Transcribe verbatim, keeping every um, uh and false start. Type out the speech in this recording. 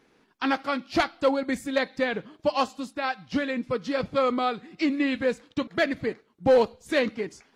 And a contractor will be selected for us to start drilling for geothermal in Nevis to benefit both Saint Kitts